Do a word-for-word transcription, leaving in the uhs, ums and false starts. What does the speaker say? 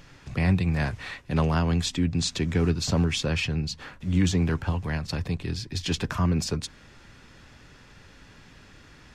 Expanding that and allowing students to go to the summer sessions using their Pell Grants, I think, is, is just a common sense